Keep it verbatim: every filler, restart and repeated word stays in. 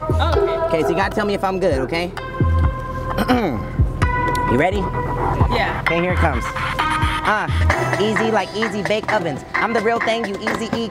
Okay. Okay, so you gotta tell me if I'm good, okay? You ready? Yeah. Okay, here it comes. Uh, easy like easy bake ovens. I'm the real thing, you easy eat.